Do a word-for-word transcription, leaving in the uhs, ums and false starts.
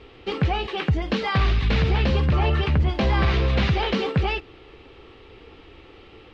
Take it to that. Take it, take it to that. Take it, take